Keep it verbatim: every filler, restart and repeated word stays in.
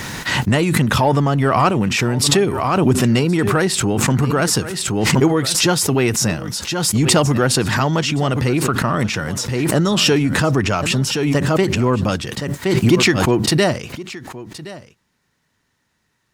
Now you can call them on your auto insurance too with the Name Your Price tool from Progressive. It works just the way it sounds. Just you tell Progressive how much you want to pay for car insurance, and they'll show you coverage options that fit your budget. Get your quote today. Get your quote today.